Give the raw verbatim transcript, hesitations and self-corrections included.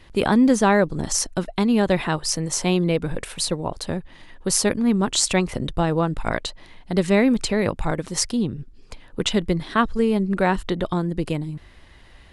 The undesirableness of any other house in the same neighbourhood for Sir Walter was certainly much strengthened by one part, and a very material part of the scheme, which had been happily engrafted on the beginning.